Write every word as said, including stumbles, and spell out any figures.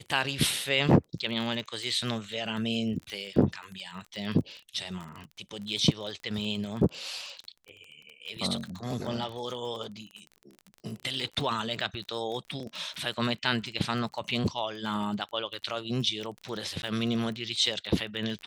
tariffe, chiamiamole così, sono veramente cambiate, cioè ma tipo dieci volte meno. E, e visto che comunque un lavoro di intellettuale, capito? O tu fai come tanti che fanno copia e incolla da quello che trovi in giro, oppure se fai un minimo di ricerca e fai bene il tuo